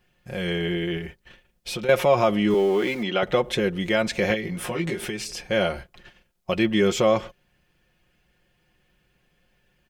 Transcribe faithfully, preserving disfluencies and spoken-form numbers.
Øh, så derfor har vi jo egentlig lagt op til, at vi gerne skal have en folkefest her. Og det bliver så